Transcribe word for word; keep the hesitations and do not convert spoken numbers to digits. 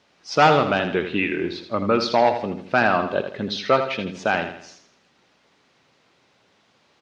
Salamander heaters are most often found at construction sites.